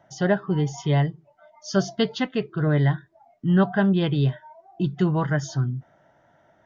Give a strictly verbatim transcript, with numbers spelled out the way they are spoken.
asesora judicial sospecha que Cruella no cambiaría, y tuvo razón.